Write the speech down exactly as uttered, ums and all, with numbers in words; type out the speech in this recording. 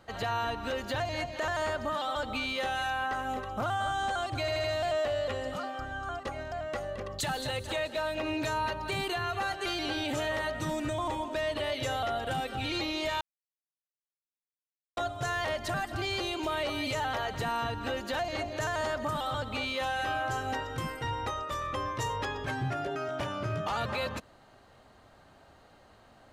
जाग जैते भगिया होगे चल के गंगा तिरवदी है दोनों बेरिया रगिया छठी मैया जाग जैते भगिया आगे